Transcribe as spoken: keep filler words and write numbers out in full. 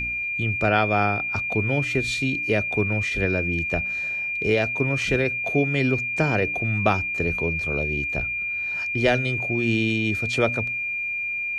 imparava a conoscersi e a conoscere la vita e a conoscere come lottare, combattere contro la vita. Gli anni in cui faceva cap-